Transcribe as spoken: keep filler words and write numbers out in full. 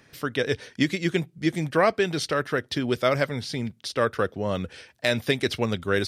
Forget you can you can you can drop into Star Trek two without having seen Star Trek one and think it's one of the greatest